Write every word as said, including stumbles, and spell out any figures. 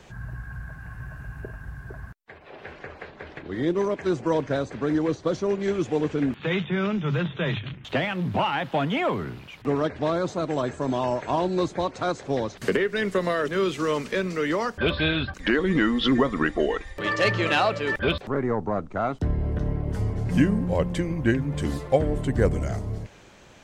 We interrupt this broadcast to bring you a special news bulletin. Stay tuned to this station. Stand by for news. Direct via satellite from our on-the-spot task force. Good evening from our newsroom in New York. This is Daily News and Weather Report. We take you now to this radio broadcast. You are tuned in to All Together Now.